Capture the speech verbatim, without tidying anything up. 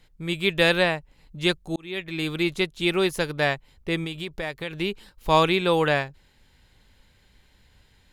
मिगी डर ऐ जे courier delivery च चिर होई सकदा ऐ, ते मिगी पैकट दी फौरी लोड़ ऐ।